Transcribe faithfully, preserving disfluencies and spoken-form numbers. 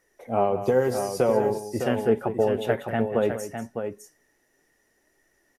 Uh, there's uh, so there's essentially so a couple of check templates. templates.